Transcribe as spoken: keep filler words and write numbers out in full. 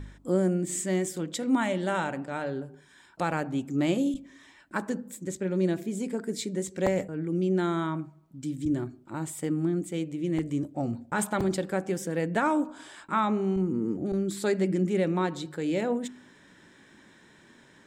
în sensul cel mai larg al paradigmei, atât despre lumină fizică, cât și despre lumina divină, a semânței divine din om. Asta am încercat eu să redau, am un soi de gândire magică eu.